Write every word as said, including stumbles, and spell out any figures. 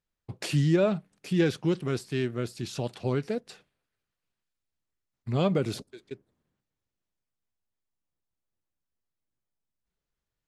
Kia, Kia ist gut, weil es die, weil es die satt haltet. Ne? Weil das,